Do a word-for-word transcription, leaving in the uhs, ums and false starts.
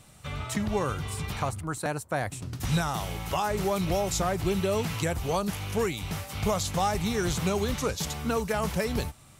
Two words, customer satisfaction. Now, buy one wall side window, get one free. Plus five years, no interest, no down payment.